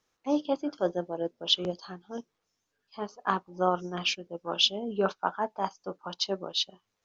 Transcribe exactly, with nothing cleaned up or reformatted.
اگه کسی تازه وارد باشه یا تنها کس ابزار نشده باشه یا فقط دست و پاچه باشه